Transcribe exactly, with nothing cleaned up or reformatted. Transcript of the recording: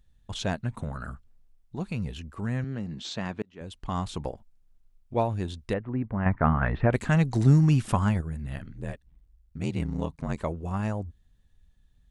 sat in a corner, looking as grim and savage as possible, while his deadly black eyes had a kind of gloomy fire in them that made him look like a wild